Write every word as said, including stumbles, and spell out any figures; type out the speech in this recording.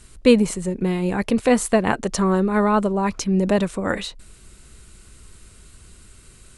Be this as it may, I confess that at the time I rather liked him the better for it.